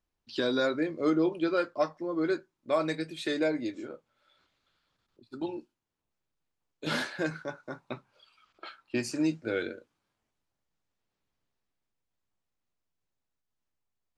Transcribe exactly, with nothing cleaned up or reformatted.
spikerlerdeyim. Öyle olunca da hep aklıma böyle daha negatif şeyler geliyor. İşte bunun kesinlikle öyle.